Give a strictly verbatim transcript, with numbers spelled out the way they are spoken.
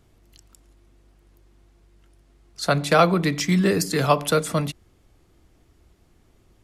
Santiago de Chile ist die Hauptstadt von Chile.